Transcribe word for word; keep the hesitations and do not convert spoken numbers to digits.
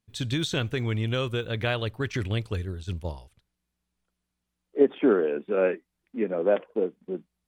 to do something when you know that a guy like Richard Linklater is involved. It sure is. Uh, you know, that's the, the